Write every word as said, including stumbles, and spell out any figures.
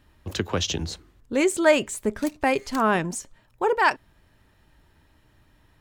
To questions. Liz leaks the Clickbait Times. What about